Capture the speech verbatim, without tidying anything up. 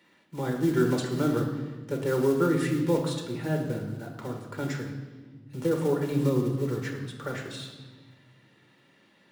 My reader must remember that there were very few books to be had then in that part of the country, and therefore any mode of literature was precious.